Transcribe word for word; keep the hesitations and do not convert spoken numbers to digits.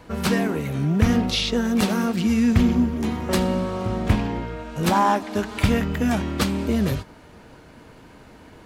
The very mention of you, like the kicker in a